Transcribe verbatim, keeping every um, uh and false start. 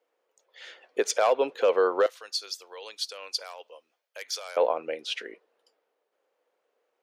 Its album cover references the Rolling Stones album "Exile on Main Street".